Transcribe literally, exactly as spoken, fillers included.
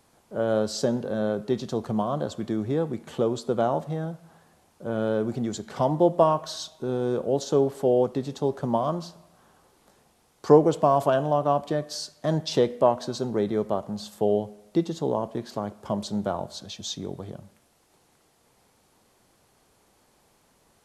uh, send a digital command as we do here. We close the valve here. Uh, we can use a combo box uh, also for digital commands, progress bar for analog objects, and check boxes and radio buttons for digital objects like pumps and valves, as you see over here.